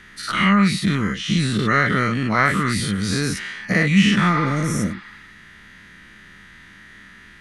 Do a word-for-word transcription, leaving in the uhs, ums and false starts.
Carly Stewart, she's the director of library services at U Chicago.